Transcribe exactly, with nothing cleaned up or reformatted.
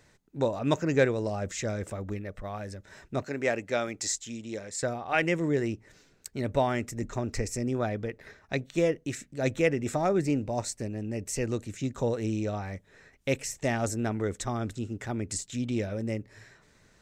well, I'm not going to go to a live show if I win a prize. I'm not going to be able to go into studio. So I never really, you know, buy into the contest anyway. But I get if I get it. If I was in Boston and they'd said, look, if you call E E I X thousand number of times, you can come into studio, and then